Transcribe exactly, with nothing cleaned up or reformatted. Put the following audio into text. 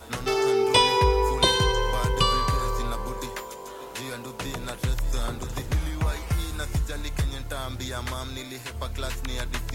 Nilihepa class ni